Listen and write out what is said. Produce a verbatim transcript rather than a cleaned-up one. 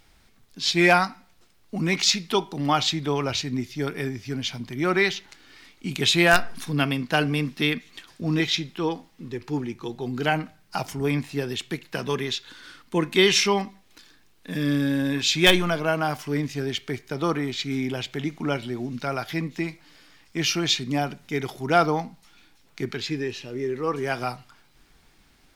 sea un éxito como ha sido las ediciones anteriores y que sea fundamentalmente un éxito de público, con gran afluencia de espectadores, porque eso, eh, si hay una gran afluencia de espectadores y las películas le gustan a la gente, eso es señal que el jurado que preside Xavier Elorriaga